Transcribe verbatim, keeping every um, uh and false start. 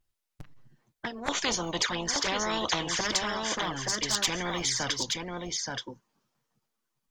Dimorphism between sterile and fertile fronds is generally subtle.